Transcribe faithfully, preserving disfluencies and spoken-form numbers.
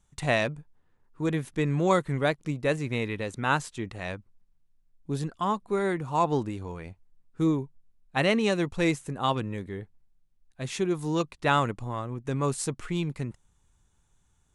Teb, who would have been more correctly designated as Master Teb, was an awkward hobbledehoy, who, at any other place than Ahmednugger, I should have looked down upon with the most supreme contempt.